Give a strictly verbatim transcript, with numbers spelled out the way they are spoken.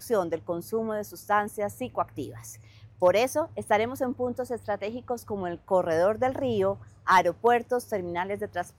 del consumo de sustancias psicoactivas. Por eso estaremos en puntos estratégicos como el Corredor del Río, aeropuertos, terminales de transporte